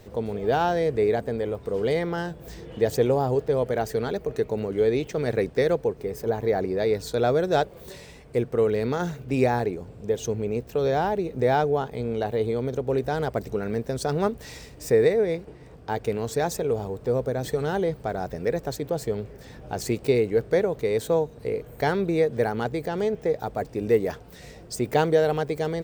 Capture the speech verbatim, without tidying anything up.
comunidades, de ir a atender los problemas, de hacer los ajustes operacionales, porque como yo he dicho, me reitero, porque esa es la realidad y eso es la verdad, el problema diario del suministro de, área, de agua en la región metropolitana, particularmente en San Juan, se debe a que no se hacen los ajustes operacionales para atender esta situación. Así que yo espero que eso eh, cambie dramáticamente a partir de ya. Si cambia dramáticamente,